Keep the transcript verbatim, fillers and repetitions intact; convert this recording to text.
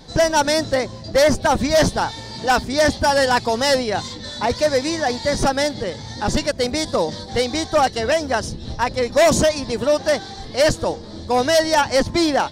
plenamente de esta fiesta, la fiesta de la comedia. Hay que vivirla intensamente, así que te invito, te invito a que vengas, a que goce y disfrute esto. Comedia es vida.